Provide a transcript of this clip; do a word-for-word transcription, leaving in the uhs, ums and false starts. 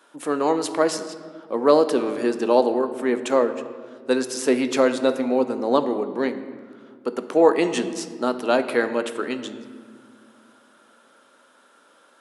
For enormous prices. A relative of his did all the work free of charge. That is to say, he charged nothing more than the lumber would bring. But the poor Injuns, not that I care much for Injuns,